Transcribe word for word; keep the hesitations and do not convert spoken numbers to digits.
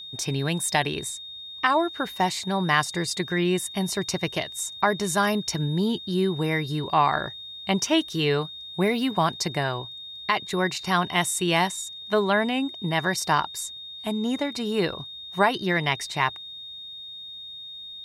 Continuing studies. Our professional master's degrees and certificates are designed to meet you where you are and take you where you want to go. At Georgetown S C S, the learning never stops, and neither do you. Write your next chapter.